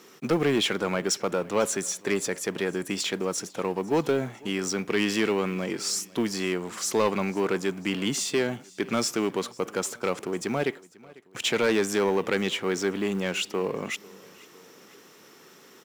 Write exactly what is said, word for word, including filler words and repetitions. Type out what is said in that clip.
Добрый вечер, дамы и господа. двадцать третьего октября две тысячи двадцать второго года из импровизированной студии в славном городе Тбилиси. пятнадцатый выпуск подкаста «Крафтовый Димарик». Вчера я сделал опрометчивое заявление, что...